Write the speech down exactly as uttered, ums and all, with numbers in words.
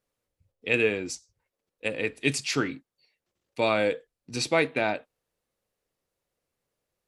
It is. It, it's a treat. But despite that,